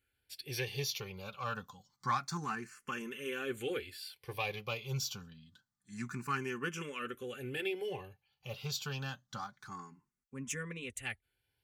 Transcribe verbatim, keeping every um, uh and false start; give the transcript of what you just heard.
is a HistoryNet article brought to life by an A I voice provided by InstaRead. You can find the original article and many more at historynet dot com. When Germany attacked